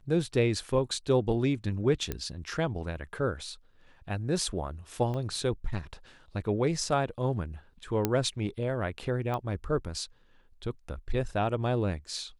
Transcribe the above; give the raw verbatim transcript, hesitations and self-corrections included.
Those days folks still believed in witches and trembled at a curse, and this one, falling so pat, like a wayside omen, to arrest me ere I carried out my purpose, took the pith out of my legs.